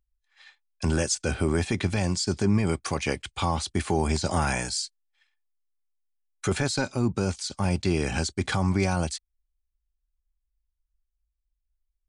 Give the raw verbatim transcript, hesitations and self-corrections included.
and lets the horrific events of the Mirror Project pass before his eyes. Professor Oberth's idea has become reality.